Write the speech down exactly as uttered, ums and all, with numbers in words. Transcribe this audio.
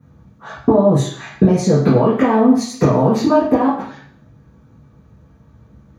Πώς? Μέσω του All Count στο All Smart App.